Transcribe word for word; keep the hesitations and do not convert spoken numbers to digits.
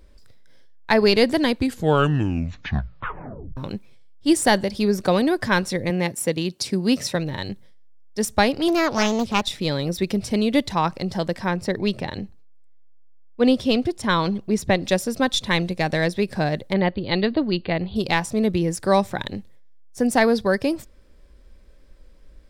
I waited the night before I moved to town. He said that he was going to a concert in that city two weeks from then. Despite me not wanting to catch feelings, we continued to talk until the concert weekend. When he came to town, we spent just as much time together as we could, and at the end of the weekend, he asked me to be his girlfriend. Since I was working